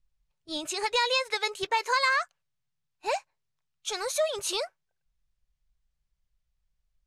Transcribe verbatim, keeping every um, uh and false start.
引擎和掉链子的问题拜托了啊！哎，只能修引擎？